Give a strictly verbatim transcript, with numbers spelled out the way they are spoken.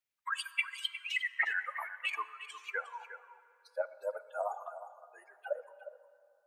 Presenters usually appeared on a children's show. Dabba Dabba Da, later titled